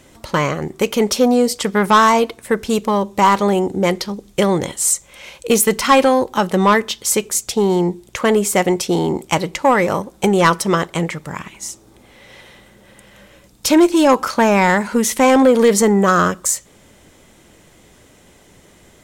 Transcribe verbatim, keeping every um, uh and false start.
plan that continues to provide for people battling mental illness is the title of the March sixteenth, twenty seventeen editorial in the Altamont Enterprise. Timothy O'Clair, whose family lives in Knox,